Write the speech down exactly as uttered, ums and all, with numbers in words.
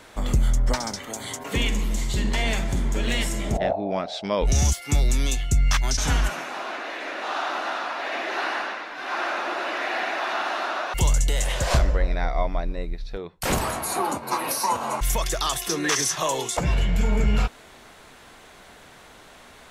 And who wants smoke? Who wants smoke with me? On time. Fuck that. I'm bringing out all my niggas too. Fuck the ops, them niggas hoes.